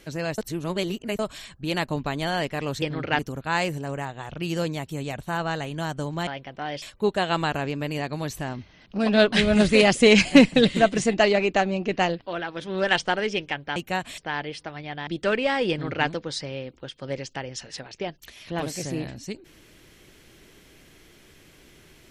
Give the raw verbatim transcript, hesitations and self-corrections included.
bien acompañada de Carlos Iturgaiz, Laura Garrido, Iñaki Oyarzábal, Ainhoa Doma, encantada de Cuca Gamarra, bienvenida, ¿cómo está? Bueno, muy buenos días, sí. Le voy a presentar yo aquí también, ¿qué tal? Hola, pues muy buenas tardes y encantada de estar esta mañana en Vitoria y en uh-huh. un rato pues, eh, pues poder estar en San Sebastián. Claro pues, que sí. Eh, sí.